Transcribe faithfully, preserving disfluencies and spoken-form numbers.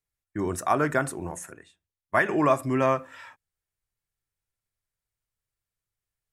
Für uns alle ganz unauffällig. Weil Olaf Müller